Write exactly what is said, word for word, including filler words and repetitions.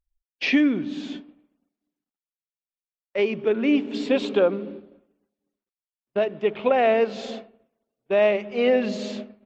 choose a belief system that declares there is